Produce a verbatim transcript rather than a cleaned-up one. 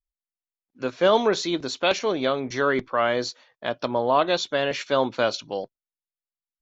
The film received the Special Young Jury Prize at the Malaga Spanish Film Festival.